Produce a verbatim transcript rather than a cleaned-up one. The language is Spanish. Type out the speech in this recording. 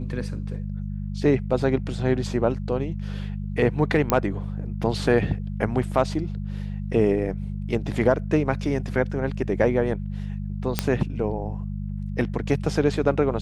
Interesante. Sí, pasa que el personaje principal, Tony, es muy carismático, entonces es muy fácil eh, identificarte y más que identificarte con él, que te caiga bien. Entonces, lo, el por qué esta serie ha sido tan reconocida